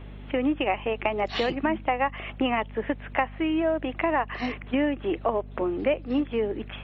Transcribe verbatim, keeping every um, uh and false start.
じゅうにじが閉会になっておりましたが、はい、にがつふつか水曜日からじゅうじオープンでにじゅういち